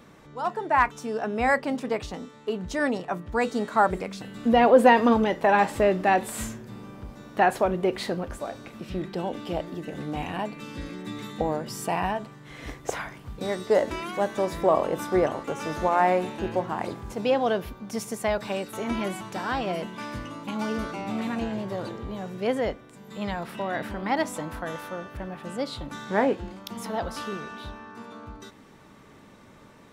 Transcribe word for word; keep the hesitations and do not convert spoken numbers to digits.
Welcome back to American Tradiction, a journey of breaking carb addiction. That was that moment that I said that's, that's what addiction looks like. If you don't get either mad or sad, sorry, you're good. Let those flow. It's real. This is why people hide. To be able to just to say, okay, it's in his diet, and we, we may not even need to, you know, visit, you know, for for medicine, for, for from a physician. Right. So that was huge.